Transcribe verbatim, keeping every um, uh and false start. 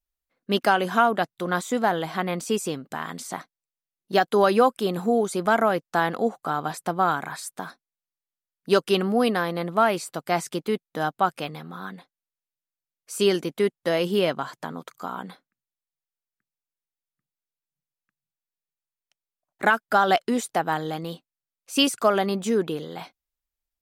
mikä oli haudattuna syvälle hänen sisimpäänsä, ja tuo jokin huusi varoittaen uhkaavasta vaarasta. Jokin muinainen vaisto käski tyttöä pakenemaan. Silti tyttö ei hievahtanutkaan. Rakkaalle ystävälleni, siskolleni Judylle,